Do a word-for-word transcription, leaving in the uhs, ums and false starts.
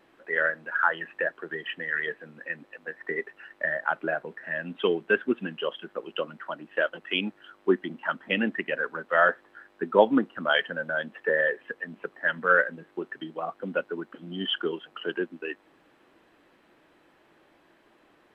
They are in the highest deprivation areas in, in, in the state uh, at level ten. So this was an injustice that was done in twenty seventeen. We've been campaigning to get it reversed. The government came out and announced uh, in September, and this was to be welcomed, that there would be new schools included in the